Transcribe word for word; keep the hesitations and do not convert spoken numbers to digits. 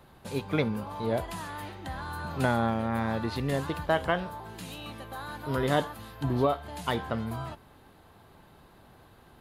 iklim ya. Nah, di sini nanti kita akan melihat dua item